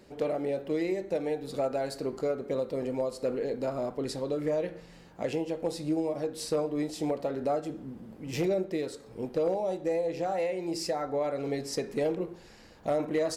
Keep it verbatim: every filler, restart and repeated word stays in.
monitoramento e também dos radares trocando pelotão de motos da, da Polícia Rodoviária, a gente já conseguiu uma redução do índice de mortalidade gigantesco. Então a ideia já é iniciar agora no mês de setembro a ampliação